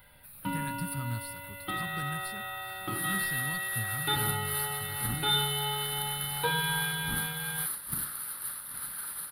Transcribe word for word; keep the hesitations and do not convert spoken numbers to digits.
انت تفهم نفسك وتتقبل نفسك وفي نفس الوقت تعبر عن نفسك.